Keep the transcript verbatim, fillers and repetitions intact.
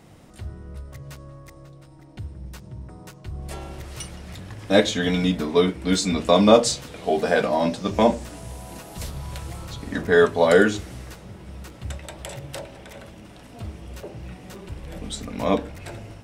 Next, you're going to need to lo loosen the thumb nuts and hold the head onto the pump. So get your pair of pliers, loosen them up.